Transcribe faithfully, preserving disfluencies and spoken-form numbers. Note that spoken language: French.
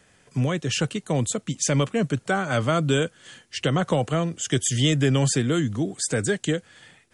moi, était choqué contre ça. Puis ça m'a pris un peu de temps avant de justement comprendre ce que tu viens d'énoncer là, Hugo. C'est-à-dire que